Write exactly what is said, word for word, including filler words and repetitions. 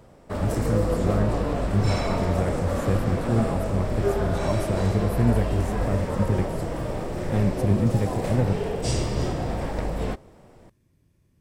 Was ich dann sozusagen, und ich habe gesagt, das ist sehr viel Ton aufgemacht, jetzt würde ich auch sagen, ich habe vorhin gesagt, das ist quasi Intellekt, ein, zu den intellektuelleren